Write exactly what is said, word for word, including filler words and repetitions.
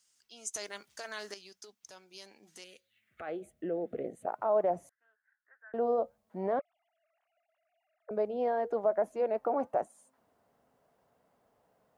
Instagram, canal de YouTube también de País Lobo Prensa. Ahora sí, te saludo. ¿No? Bienvenida de tus vacaciones, ¿cómo estás?